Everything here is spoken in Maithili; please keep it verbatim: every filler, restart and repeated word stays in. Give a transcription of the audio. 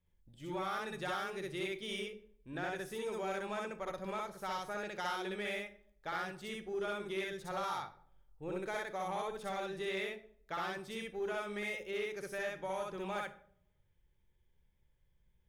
जुआनजांग जेकि नरसिंह वर्मन प्रथमक शासन काल में कांचीपुरम गेल छलाह। हुनकर कहब छल जे कांचीपुरम में एक सौ बौद्ध मठ